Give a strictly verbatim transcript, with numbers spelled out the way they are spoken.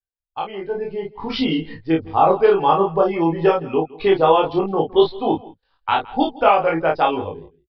আমি এটা দেখে খুশি যে ভারতের মানববাহী অভিযান লক্ষ্যে যাওয়ার জন্য প্রস্তুত আর খুব তাড়াতাড়ি তা চালু হবে।